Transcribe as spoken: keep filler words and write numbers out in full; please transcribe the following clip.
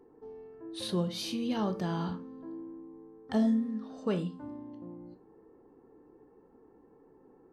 所需要的恩惠。